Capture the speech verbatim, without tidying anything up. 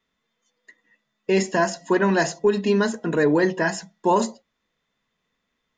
Estas fueron las últimas revueltas post-Tte.